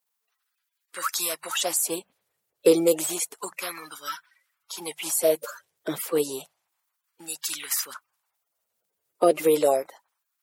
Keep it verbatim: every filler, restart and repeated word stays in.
Pour qui a pourchassé, il n'existe aucun endroit qui ne puisse être un foyer, ni qu'il le soit. Audre Lorde.